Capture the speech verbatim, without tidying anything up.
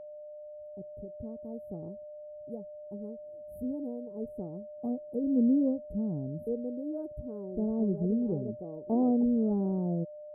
A TikTok I saw. Yeah, uh-huh. C N N I saw. Or in the New York Times. In the New York Times. That I was I reading. An article. Online.